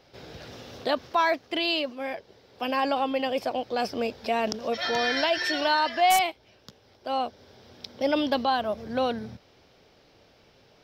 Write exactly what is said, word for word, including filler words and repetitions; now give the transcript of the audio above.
The part three. Panalo kami ng isang classmate dyan. Or four likes. Grabe! Ito. Minam Dabaro. Lol.